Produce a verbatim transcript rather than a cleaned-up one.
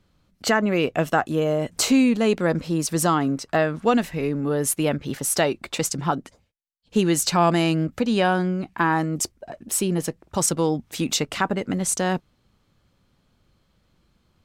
January of that year, two Labour M Ps resigned, uh, one of whom was the M P for Stoke, Tristram Hunt. He was charming, pretty young, and seen as a possible future cabinet minister.